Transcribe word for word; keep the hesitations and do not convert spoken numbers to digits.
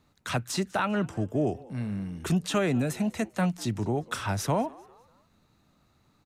같이 땅을 보고 음. 근처에 있는 생태땅집으로 가서